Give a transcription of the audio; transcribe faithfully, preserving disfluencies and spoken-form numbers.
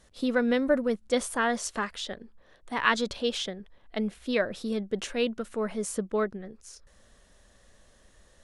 He remembered with dissatisfaction the agitation and fear he had betrayed before his subordinates.